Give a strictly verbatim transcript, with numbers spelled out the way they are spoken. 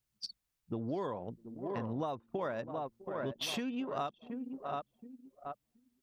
the world, the world and love for it, love for will it, chew you up, chew you up, chew you up